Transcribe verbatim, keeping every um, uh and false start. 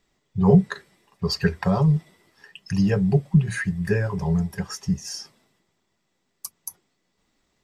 Donc, lorsqu'elle parle, il y a beaucoup de fuite d'air dans l'interstice.